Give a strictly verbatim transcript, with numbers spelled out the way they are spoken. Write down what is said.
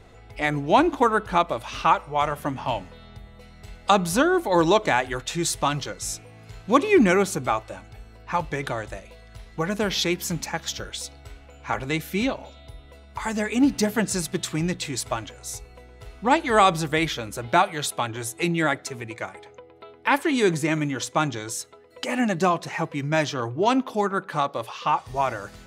and one quarter cup of hot water from home. Observe or look at your two sponges. What do you notice about them? How big are they? What are their shapes and textures? How do they feel? Are there any differences between the two sponges? Write your observations about your sponges in your activity guide. After you examine your sponges, get an adult to help you measure one quarter cup of hot water